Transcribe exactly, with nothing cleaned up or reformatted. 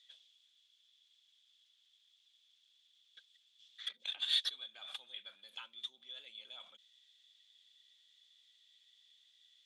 คือเหมือนแบบผมเห็นแบบในตามยูทูบเยอะอะไรอย่างเงี้ยแล้วแบบมัน